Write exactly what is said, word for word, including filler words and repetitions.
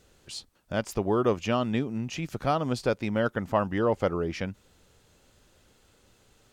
That's the word of John Newton, chief economist at the American Farm Bureau Federation.